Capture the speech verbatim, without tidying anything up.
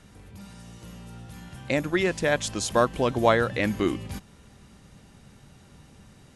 and reattach the spark plug wire and boot.